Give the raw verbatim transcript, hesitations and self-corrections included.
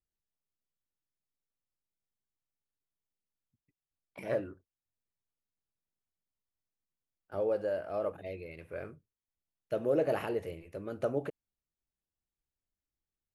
حلو. هو ده اقرب حاجه يعني، فاهم؟ طب ما اقول لك على حل تاني. طب ما انت ممكن